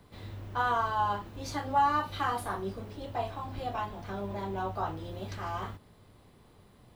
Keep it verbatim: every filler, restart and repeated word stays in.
ดิฉันว่าพาสามีคุณพี่ไปห้องพยาบาลของทางโรงแรมเราก่อนดีไหมคะ